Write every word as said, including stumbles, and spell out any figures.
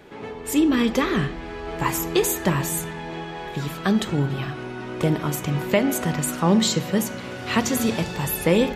»Sieh mal da! Was ist das?« rief Antonia, denn aus dem Fenster des Raumschiffes hatte sie etwas Seltenes